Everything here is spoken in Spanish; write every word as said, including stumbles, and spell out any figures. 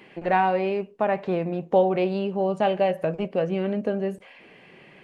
grave para que mi pobre hijo salga de esta situación. Entonces,